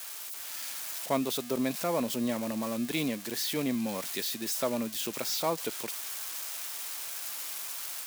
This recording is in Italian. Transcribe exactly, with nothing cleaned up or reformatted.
Quando si addormentavano sognavano malandrini, aggressioni e morti e si destavano di soprassalto e portavano